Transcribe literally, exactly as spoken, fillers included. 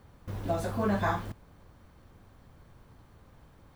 รอสักครู่นะคะ